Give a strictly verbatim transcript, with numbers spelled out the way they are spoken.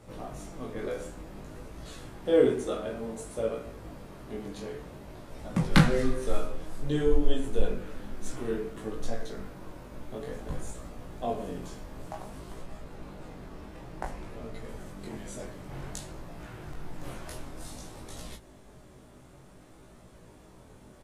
plus. Okay, let's. Here it's uh, I know seven. You can check. And here it's a new wisdom screen protector. Okay, let's open it. Okay, give me a second.